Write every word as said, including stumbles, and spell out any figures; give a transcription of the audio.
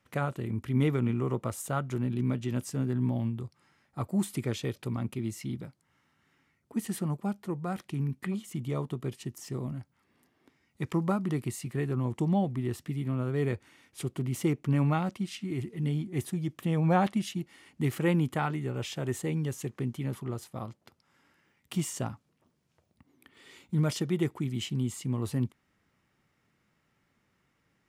imprimevano il loro passaggio nell'immaginazione del mondo, acustica certo ma anche visiva. Queste sono quattro barche in crisi di autopercezione. È probabile che si credano automobili, aspirino ad avere sotto di sé pneumatici e, nei, e sugli pneumatici dei freni tali da lasciare segni a serpentina sull'asfalto. Chissà. Il marciapiede è qui vicinissimo, lo sento.